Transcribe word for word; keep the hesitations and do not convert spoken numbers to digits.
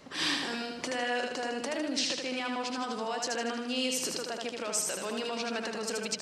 Te, ten termin szczepienia można odwołać, ale no nie jest to takie proste, bo nie możemy tego zrobić